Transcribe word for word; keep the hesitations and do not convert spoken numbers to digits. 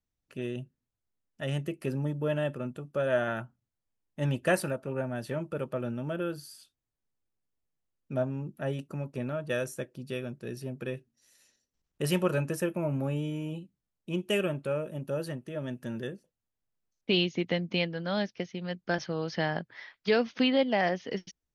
que hay gente que es muy buena de pronto para, en mi caso, la programación, pero para los números van ahí como que no, ya hasta aquí llego. Entonces siempre es importante ser como muy íntegro en todo, en todo sentido, ¿me entendés? Sí, sí te entiendo, ¿no? Es que sí me pasó, o sea, yo fui de las